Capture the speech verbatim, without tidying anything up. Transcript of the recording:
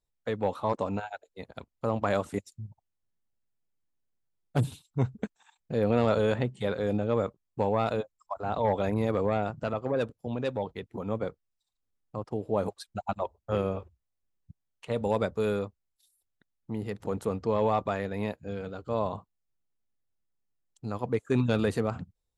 ไปบอกเขาต่อหน้าอะไรเงี้ยครับก็ต้องไปออฟฟิศเออก็ต้องแบบเออให้เกียรติเออแล้วก็แบบบอกว่าเออขอลาออกอะไรเงี้ยแบบว่าแต่เราก็ไม่ได้คงไม่ได้บอกเหตุผลว่าแบบเราถูกหวยหกสิบล้านหรอกเออแค่บอกว่าแบบเออมีเหตุผลส่วนตัวว่าไปอะไรเงี้ยเออแล้วก็เราก็ไปขึ้นเงินเลยใช่ปะ